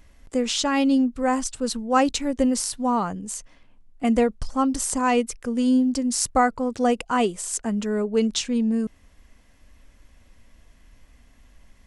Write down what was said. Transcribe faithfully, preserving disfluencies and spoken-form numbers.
Their shining breast was whiter than a swan's, and their plump sides gleamed and sparkled like ice under a wintry moon.